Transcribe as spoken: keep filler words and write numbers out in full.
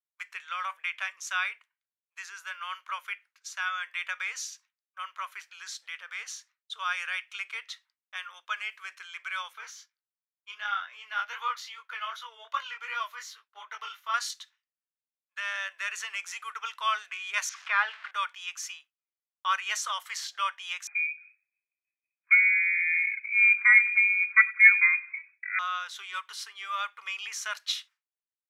with a lot of data inside. This is the non-profit database, non-profit list database. So I right click it and open it with LibreOffice. In, uh, in other words, you can also open LibreOffice Portable first. The, there is an executable called yescalc dot E X E or yesoffice dot E X E. Uh, so you have to you have to mainly search